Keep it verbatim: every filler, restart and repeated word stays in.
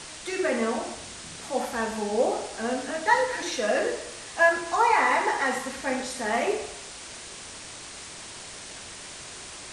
Du bueno, por favor, um, uh, danke schön. Um, I am, as the French say,